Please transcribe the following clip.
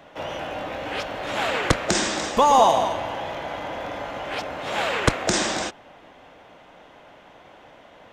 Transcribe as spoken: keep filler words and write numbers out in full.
Ball.